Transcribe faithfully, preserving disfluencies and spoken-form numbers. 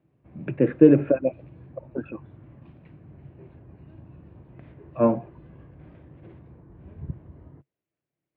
بتختلف فعلا من شخص لشخص. اه.